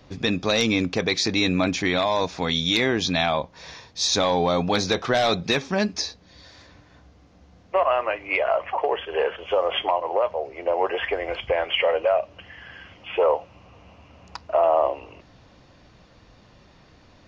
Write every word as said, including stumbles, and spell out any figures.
been playing in Quebec City and Montreal for years now. So uh, was the crowd different? No, I mean, yeah, of course it is. It's on a smaller level. You know, we're just getting this band started out. So, um,